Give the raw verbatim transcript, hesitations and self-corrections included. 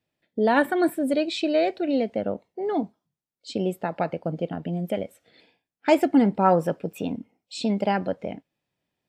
Lasă-mă să-ți reg și leturile, te rog. Nu. Și lista poate continua, bineînțeles. Hai să punem pauză puțin și întreabă-te.